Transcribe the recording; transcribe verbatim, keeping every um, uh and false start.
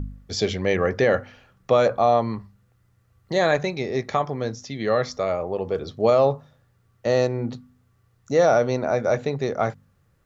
decision made right there. But um, yeah, and I think it, it complements T V R style a little bit as well. And yeah, I mean, I, I think that I